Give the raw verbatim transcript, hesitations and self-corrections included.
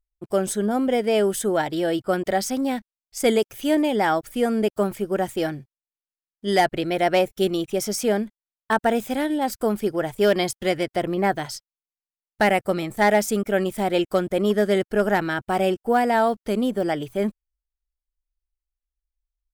Con su nombre de usuario y contraseña, seleccione la opción de configuración. La primera vez que inicie sesión, aparecerán las configuraciones predeterminadas. Para comenzar a sincronizar el contenido del programa para el cual ha obtenido la licencia,